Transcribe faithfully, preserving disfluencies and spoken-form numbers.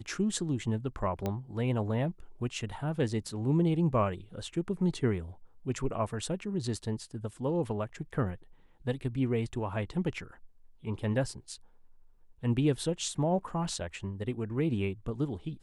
The true solution of the problem lay in a lamp which should have as its illuminating body a strip of material which would offer such a resistance to the flow of electric current that it could be raised to a high temperature, incandescence, and be of such small cross-section that it would radiate but little heat.